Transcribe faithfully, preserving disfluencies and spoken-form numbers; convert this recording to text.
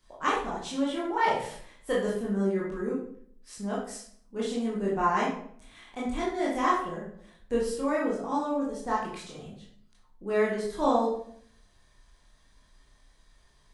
"I thought she was your wife," said the familiar brute, Snooks, wishing him good-bye. And ten minutes after, the story was all over the stock exchange, where it is told